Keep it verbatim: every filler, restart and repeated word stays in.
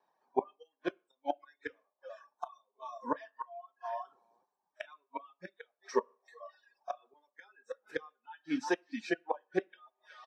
What I won't do is I won't make a, a, a, a rat rod out of my pickup truck. Uh, what I've got is I've got a nineteen sixty Chevrolet pickup